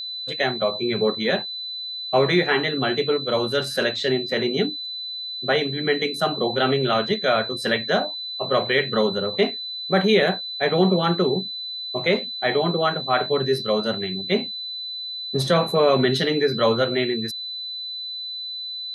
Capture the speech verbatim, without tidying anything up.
I am talking about here. How do you handle multiple browser selection in Selenium? By implementing some programming logic uh, to select the appropriate browser. Okay. But here I don't want to, okay. I don't want to hard code this browser name. Okay. Instead of uh, mentioning this browser name in this